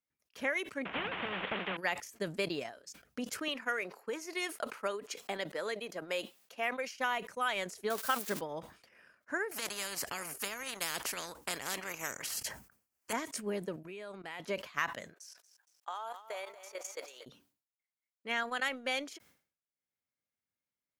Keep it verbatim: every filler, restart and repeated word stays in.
Carrie produces and directs the videos. Between her inquisitive approach and ability to make camera-shy clients feel comfortable, her videos are very natural and unrehearsed. That's where the real magic happens. Authenticity. Now, when I mention